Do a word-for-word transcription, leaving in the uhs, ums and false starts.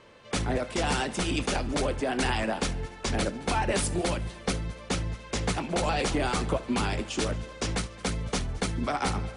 And you can't thief that goat you neither. And the baddest goat. And boy can't cut my throat. Bam.